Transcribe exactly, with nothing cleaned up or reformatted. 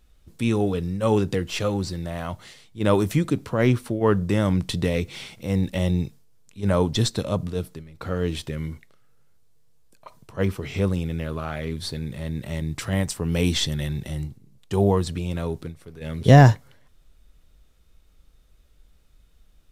feel and know that they're chosen now. You know, if you could pray for them today and, and, you know, just to uplift them, encourage them, pray for healing in their lives and, and, and transformation and, and doors being open for them. Yeah.